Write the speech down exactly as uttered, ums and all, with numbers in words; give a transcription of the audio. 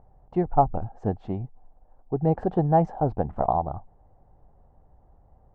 "Dear papa," said she, "would make such a nice husband for Alma."